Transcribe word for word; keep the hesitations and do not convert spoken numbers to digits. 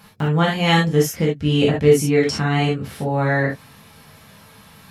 On one hand, this could be a busier time for